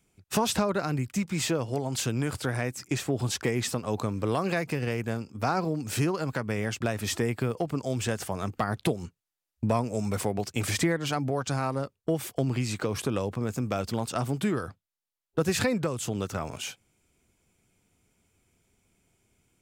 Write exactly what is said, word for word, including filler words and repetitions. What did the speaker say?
Vasthouden aan die typische Hollandse nuchterheid is volgens Kees dan ook een belangrijke reden waarom veel M K B'ers blijven steken op een omzet van een paar ton. Bang om bijvoorbeeld investeerders aan boord te halen of om risico's te lopen met een buitenlands avontuur. Dat is geen doodzonde trouwens.